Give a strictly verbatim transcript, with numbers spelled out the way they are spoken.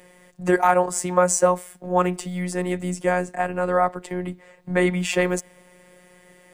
There, I don't see myself wanting to use any of these guys at another opportunity. Maybe Sheamus.